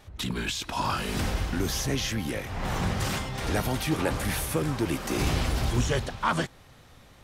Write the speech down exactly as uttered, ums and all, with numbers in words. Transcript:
Optimus Prime. Le seize juillet, l'aventure la plus fun de l'été. Vous êtes avec